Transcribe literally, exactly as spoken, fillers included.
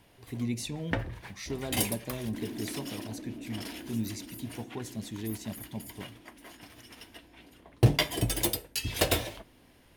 prédilection, ton cheval de bataille en quelque sorte. Alors est-ce que tu peux nous expliquer pourquoi c'est un sujet aussi important pour toi ?